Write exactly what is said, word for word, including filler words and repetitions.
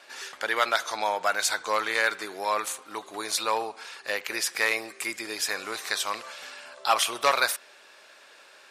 Pero hay bandas como Vanessa Collier, The Wolf, Luke Winslow, eh, Chris Kane, Katie de Saint Louis, que son absolutos referentes.